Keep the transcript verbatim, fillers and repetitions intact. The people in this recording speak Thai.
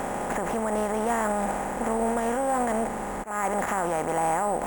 ถึงพิมพ์วันนี้หรือยังรู้ไหมเรื่องนั้นกลายเป็นข่าวใหญ่ไปแล้ว